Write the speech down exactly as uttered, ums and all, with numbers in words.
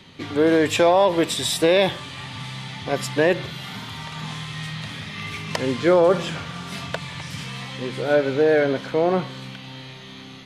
Voodoo Child, which is there. That's Ned. And George is over there in the corner.